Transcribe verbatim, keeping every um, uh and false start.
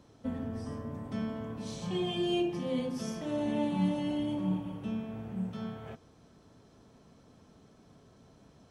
She did say